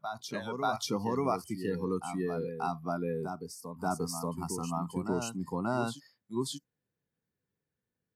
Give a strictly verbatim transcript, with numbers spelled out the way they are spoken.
بچه‌ها رو بچه‌ها رو وقتی که حالا توی اول دبستان دبستان حسن منفی رشد میکنن میگفت